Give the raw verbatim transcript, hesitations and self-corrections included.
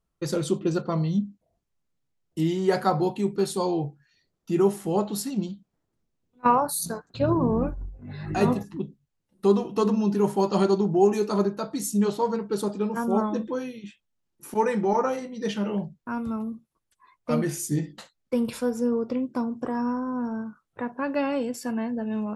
Essa surpresa para mim. E acabou que o pessoal tirou foto sem mim. Nossa, que horror. Aí, Não, tipo, todo, todo mundo tirou foto ao redor do bolo e eu tava dentro da piscina, eu só vendo o pessoal tirando ah, foto, não. depois foram embora e me deixaram Ah, não. a Tem que, mercê. tem que fazer outra então pra, pra pagar essa, né? Da memória.